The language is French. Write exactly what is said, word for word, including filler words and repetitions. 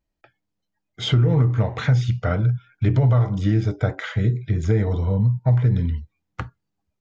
Selon le plan principal, les bombardiers attaqueraient les aérodromes en pleine nuit.